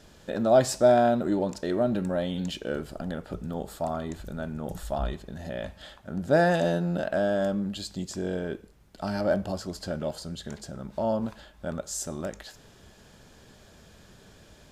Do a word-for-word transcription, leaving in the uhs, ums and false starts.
In the lifespan, we want a random range of, I'm going to put zero point five and then zero point five in here. And then um, just need to, I have end particles turned off, so I'm just going to turn them on. Then let's select